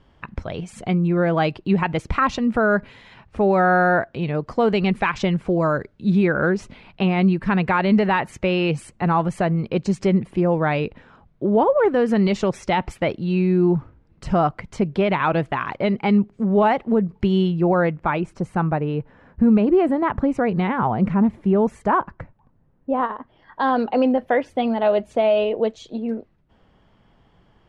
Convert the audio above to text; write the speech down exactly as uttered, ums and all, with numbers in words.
place. And you were like, you had this passion for, for, you know, clothing and fashion for years, and you kind of got into that space and all of a sudden it just didn't feel right. What were those initial steps that you took to get out of that? And, and what would be your advice to somebody who maybe is in that place right now and kind of feels stuck? Yeah. Um, I mean, the first thing that I would say, which you